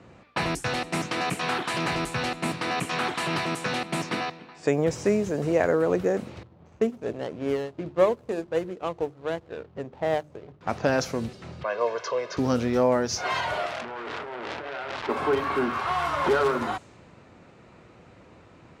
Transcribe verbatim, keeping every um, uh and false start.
Senior season, he had a really good season that year. He broke his baby uncle's record in passing. I passed for like over twenty-two hundred yards. Complete to Darren.